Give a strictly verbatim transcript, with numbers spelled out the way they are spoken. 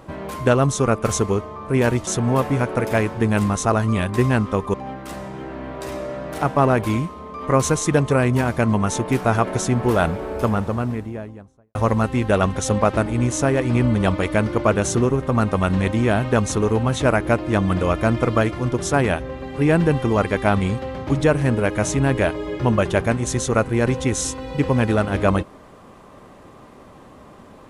Dalam surat tersebut, Ria Rich semua pihak terkait dengan masalahnya dengan toko. Apalagi, proses sidang cerainya akan memasuki tahap kesimpulan. Teman-teman media yang saya hormati, dalam kesempatan ini saya ingin menyampaikan kepada seluruh teman-teman media dan seluruh masyarakat yang mendoakan terbaik untuk saya, Rian dan keluarga kami, ujar Hendra Kasinaga, membacakan isi surat Ria Ricis di Pengadilan Agama